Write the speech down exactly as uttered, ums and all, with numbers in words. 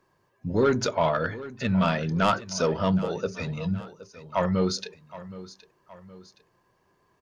Words are, in my not-so-humble opinion, our most